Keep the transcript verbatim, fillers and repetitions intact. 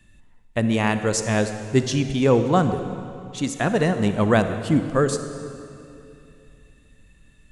And the address as the G P O London. She's evidently a rather cute person.